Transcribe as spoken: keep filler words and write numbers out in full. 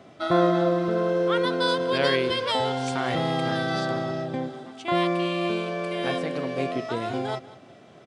Very kind, kind song. I think it'll make your day.